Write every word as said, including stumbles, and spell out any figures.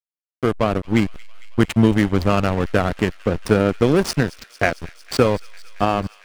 for about a week which movie was on our docket, but uh, the listeners haven't. So um,